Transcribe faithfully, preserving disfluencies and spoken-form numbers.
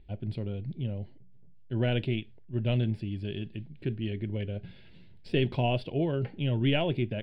up and sort of, you know, eradicate redundancies, it, it could be a good way to save cost or, you know, reallocate that